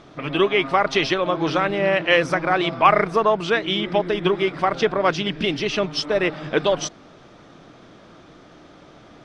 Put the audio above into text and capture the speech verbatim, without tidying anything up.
W drugiej kwarcie zielonogórzanie zagrali bardzo dobrze i po tej drugiej kwarcie prowadzili pięćdziesiąt cztery do czterech.